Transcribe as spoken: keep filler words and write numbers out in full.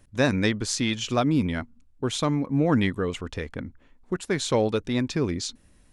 Then they besieged La Mina, where some more Negroes were taken, which they sold at the Antilles.